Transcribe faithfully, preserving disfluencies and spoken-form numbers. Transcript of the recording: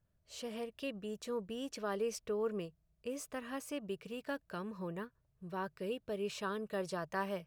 शहर के बीचों बीच वाले स्टोर में इस तरह से बिक्री का कम होना वाकई परेशान कर जाता है।